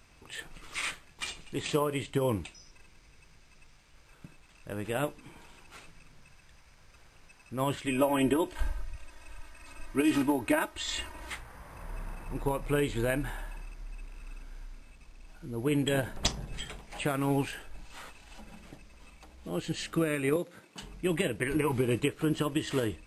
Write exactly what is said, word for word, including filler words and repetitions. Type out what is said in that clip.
This side is done. There we go. Nicely lined up. Reasonable gaps. I'm quite pleased with them. And the window channels nice and squarely up. You'll get a bit, a little bit of difference, obviously.